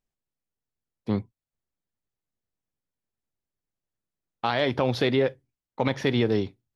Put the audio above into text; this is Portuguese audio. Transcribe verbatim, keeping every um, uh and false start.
Sim. Ah, é? Então seria. Como é que seria daí?